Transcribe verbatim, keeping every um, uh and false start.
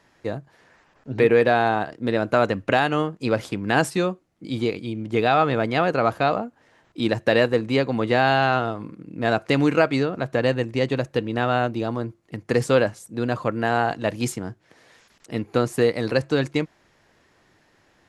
¿ya? Ujú. Pero era, me levantaba temprano, iba al gimnasio y, lle- y llegaba, me bañaba y trabajaba. Y las tareas del día, como ya me adapté muy rápido, las tareas del día yo las terminaba, digamos, en, en tres horas de una jornada larguísima. Entonces, el resto del tiempo